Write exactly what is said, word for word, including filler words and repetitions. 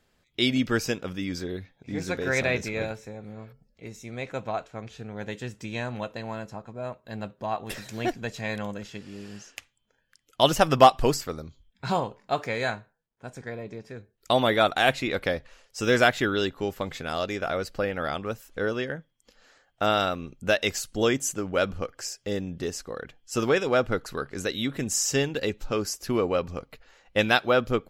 eighty percent of the user. The Here's user a base great idea, Samuel. Is you make a bot function where they just D M what they want to talk about, and the bot will just link the channel they should use. I'll just have the bot post for them. Oh, okay, yeah. That's a great idea, too. Oh my god, I actually, okay. So there's actually a really cool functionality that I was playing around with earlier um, that exploits the webhooks in Discord. So the way that webhooks work is that you can send a post to a webhook, and that webhook